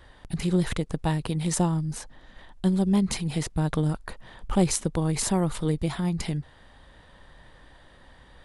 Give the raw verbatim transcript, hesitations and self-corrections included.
and he lifted the bag in his arms, and lamenting his bad luck, placed the boy sorrowfully behind him.